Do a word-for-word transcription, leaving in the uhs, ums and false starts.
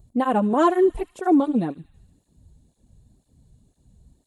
not a modern picture among them.